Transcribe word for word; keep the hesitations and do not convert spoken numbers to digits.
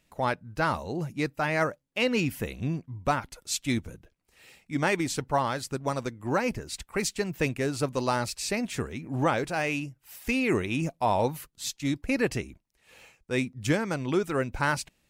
quite dull, yet they are anything but stupid. You may be surprised that one of the greatest Christian thinkers of the last century wrote a theory of stupidity. The German Lutheran pastor